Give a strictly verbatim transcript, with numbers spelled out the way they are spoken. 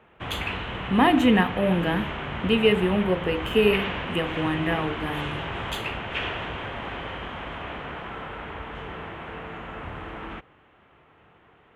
Maji na unga ndivyo viungo pekee vya kuandaa ugali.